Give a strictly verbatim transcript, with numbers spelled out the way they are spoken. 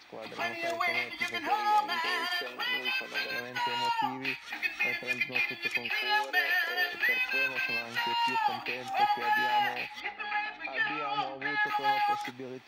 squadra non fa come tipo molto veramente emotivi e prendono tutto con cuore e per quello sono anche più contento che abbiamo abbiamo avuto quella possibilità